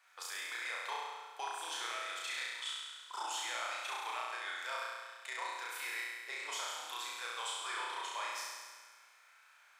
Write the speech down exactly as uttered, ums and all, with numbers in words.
De inmediato, por funcionarios chilenos. Rusia ha dicho con anterioridad que no interfiere en los asuntos internos de otros países.